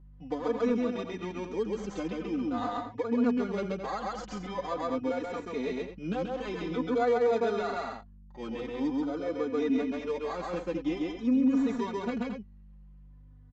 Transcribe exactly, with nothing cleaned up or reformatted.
ಬಾಡಿಗೆ ಮನೆಯಲ್ಲಿರೋ ದೊಡ್ಡ ಸ್ಟಡಿ ರೂಮ್ನ ಬಣ್ಣ ಬಣ್ಣದ ಆರ್ಟ್ ಸ್ಟುಡಿಯೋ ಆಗಿ ಬದಲಾಯಿಸೋಕೆ ನನ್ನ ಕೈಲಿನೂ ಕಾಯಕ್ಕಾಗಲ್ಲ. ಕೊನೆಗೂ ಕಲೆ ಬಗ್ಗೆ ನನಗಿರೋ ಆಸಕ್ತಿಗೆ ಇನ್ನು ಸಿಗುವಂತ